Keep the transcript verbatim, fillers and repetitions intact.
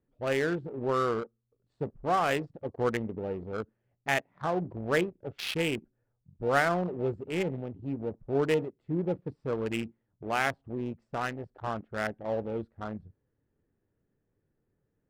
Players were surprised, according to Glazer, at how great a shape Brown was in when he reported to the facility last week, signed his contract, all those kinds of